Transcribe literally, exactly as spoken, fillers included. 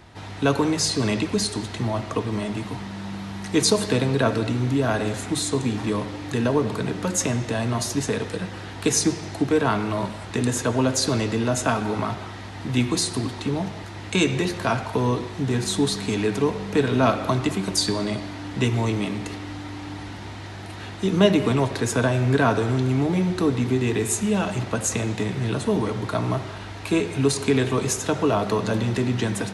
la connessione di quest'ultimo al proprio medico. Il software è in grado di inviare il flusso video della webcam del paziente ai nostri server, che si occuperanno dell'estrapolazione della sagoma di quest'ultimo e del calcolo del suo scheletro per la quantificazione dei movimenti. Il medico inoltre sarà in grado in ogni momento di vedere sia il paziente nella sua webcam che lo scheletro estrapolato dall'intelligenza artificiale.